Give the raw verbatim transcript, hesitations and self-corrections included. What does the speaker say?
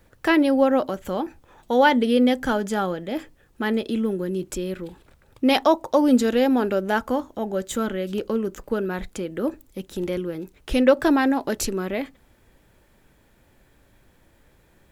Kane wuoro otho, owadgi ne kawo jaode ma ne iluongo ni Tero. Ne ok owinjore mondo dhako ogo chwore gi oluth kuon mar tedo e kinde lweny, kendo kamano otimore